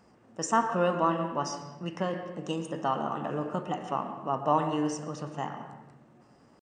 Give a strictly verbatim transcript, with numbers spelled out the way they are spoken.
The South Korea won was weaker against the dollar on the local platform, while bond yields also fell.